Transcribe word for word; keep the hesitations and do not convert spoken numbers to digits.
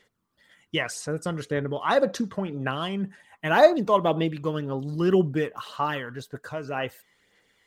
Yes, that's understandable. I have a two point nine, and I even thought about maybe going a little bit higher just because I